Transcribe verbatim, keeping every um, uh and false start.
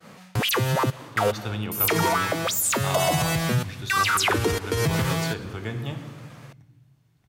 Na nastavení opravdu hodně a můžete se nastavit inteligentně.